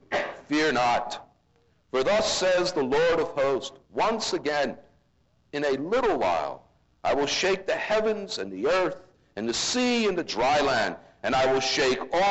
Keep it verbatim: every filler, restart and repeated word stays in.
Fear not, for thus says the Lord of hosts, once again, in a little while, I will shake the heavens and the earth and the sea and the dry land, and I will shake all